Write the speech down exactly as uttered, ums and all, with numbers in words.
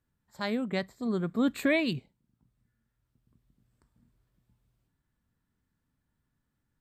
That's how you'll get to the little blue tree.